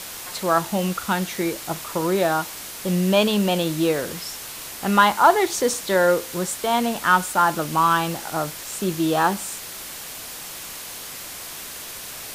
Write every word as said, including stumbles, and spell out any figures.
to our home country of Korea in many, many years. And my other sister was standing outside the line of C V S